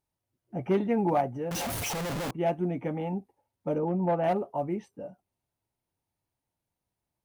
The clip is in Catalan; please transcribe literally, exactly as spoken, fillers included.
Aquests llenguatges són apropiats únicament per a un model o vista.